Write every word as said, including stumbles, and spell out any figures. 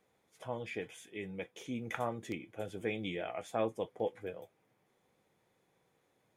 Townships in McKean County, Pennsylvania are south of Portville.